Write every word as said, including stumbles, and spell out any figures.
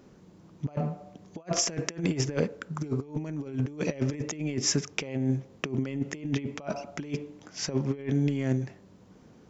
But what's certain is that the government will do everything it can to maintain republic sovereignty.